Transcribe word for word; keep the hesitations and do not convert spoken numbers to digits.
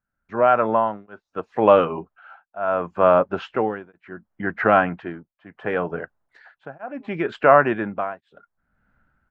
right along with the flow of uh, the story that you're you're trying to to tell there. So how did you get started in bison?